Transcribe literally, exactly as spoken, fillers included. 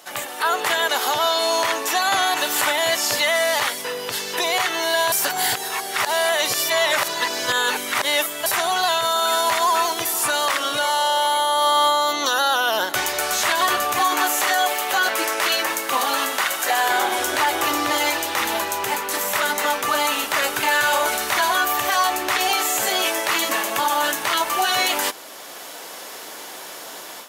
I'm gonna hold on to friendship. Been lost to friendship, but not if so long, so long. Uh, trying to pull myself up, you keep pulling me down. Like an anchor, had to find my way back out. Love had me sinking on my way.